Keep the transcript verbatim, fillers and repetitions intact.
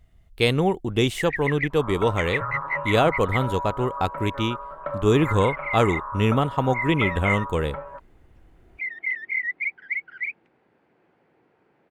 কেনুৰ উদ্দেশ্যপ্ৰণোদিত ব্যৱহাৰে ইয়াৰ প্ৰধান জঁকাটোৰ আকৃতি, দৈৰ্ঘ্য আৰু নিৰ্মাণ সামগ্ৰী নিৰ্ধাৰণ কৰে।